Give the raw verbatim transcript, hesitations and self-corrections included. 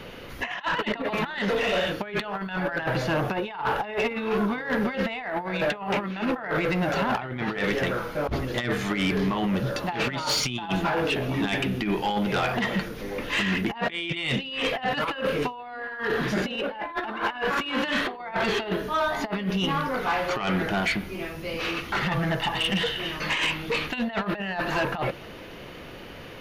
a couple times where you don't remember an episode. But yeah, I, we're we're there where you don't remember everything that's happened. I remember everything, every moment, that's every not, scene, and I can do all the dialogue. Fade in. See episode four. See uh, uh, season four, episode seventeen. Crime and the Passion. Crime and the Passion. There's never been an episode called